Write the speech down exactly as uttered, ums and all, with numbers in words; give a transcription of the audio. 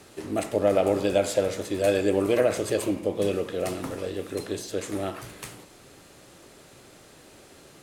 más por la labor de darse a la sociedad, de devolver a la sociedad un poco de lo que ganan, ¿verdad? Yo creo que esto es una